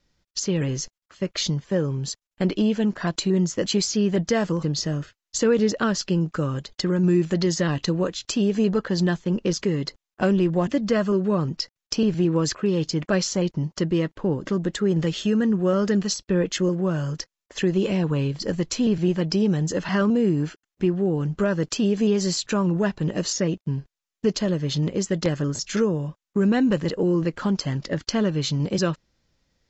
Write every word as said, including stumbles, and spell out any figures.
series, fiction films, and even cartoons that you see the devil himself. So it is asking God to remove the desire to watch T V because nothing is good, only what the devil want. T V was created by Satan to be a portal between the human world and the spiritual world. Through the airwaves of the T V the demons of hell move. Be warned, brother, T V is a strong weapon of Satan. The television is the devil's draw. Remember that all the content of television is off